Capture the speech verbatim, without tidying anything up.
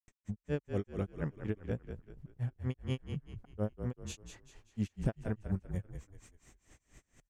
بالاتر میره همین بیشتر میمونه.